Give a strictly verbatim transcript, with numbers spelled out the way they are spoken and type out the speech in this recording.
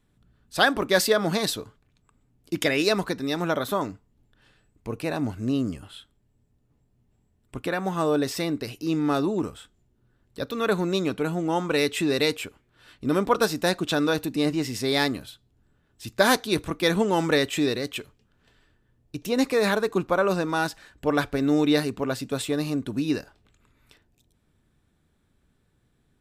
¿Saben por qué hacíamos eso? Y creíamos que teníamos la razón. Porque éramos niños. Porque éramos adolescentes, inmaduros. Ya tú no eres un niño, tú eres un hombre hecho y derecho. Y no me importa si estás escuchando esto y tienes dieciséis años. Si estás aquí es porque eres un hombre hecho y derecho. Y tienes que dejar de culpar a los demás por las penurias y por las situaciones en tu vida.